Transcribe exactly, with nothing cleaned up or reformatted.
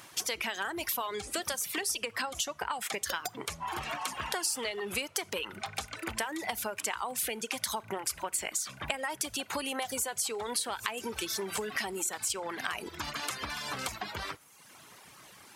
der Keramikform wird das flüssige Kautschuk aufgetragen. Das nennen wir Dipping. Dann erfolgt der aufwendige Trocknungsprozess. Er leitet die Polymerisation zur eigentlichen Vulkanisation ein.